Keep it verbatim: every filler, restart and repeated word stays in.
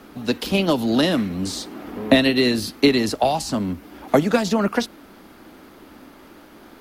The King of Limbs, and it is it is awesome. Are you guys doing a Christmas?